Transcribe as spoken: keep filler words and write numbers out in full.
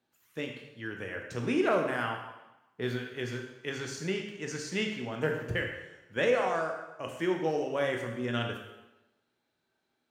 think you're there. Toledo now is a, is a, is a sneak is a sneaky one. They're, they're, they are a field goal away from being undefeated.